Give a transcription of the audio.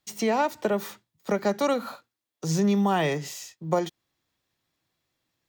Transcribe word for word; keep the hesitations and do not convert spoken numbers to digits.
Есть и авторов, про которых, занимаясь большой